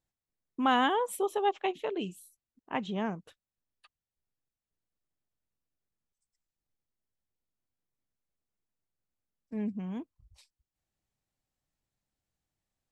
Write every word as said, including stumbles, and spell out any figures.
Mas você vai ficar infeliz. Adianta. Uhum.